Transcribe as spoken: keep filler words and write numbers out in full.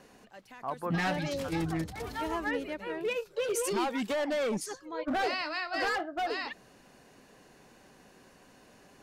Apa Navi? You have media proof? Navi, get an ace! Where, where, where? Where?